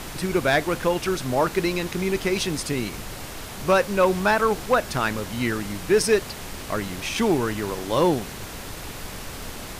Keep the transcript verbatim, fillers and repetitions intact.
Institute of Agriculture's Marketing and Communications team. But no matter what time of year you visit, are you sure you're alone?